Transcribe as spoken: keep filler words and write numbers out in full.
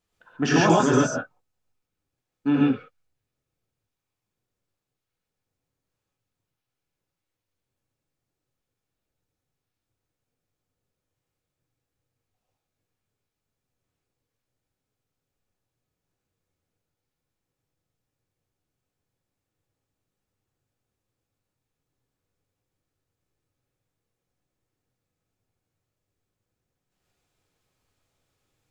مش في مصر بس. م-